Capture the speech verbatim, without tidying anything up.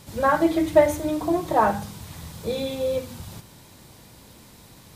nada que eu tivesse me encontrado. E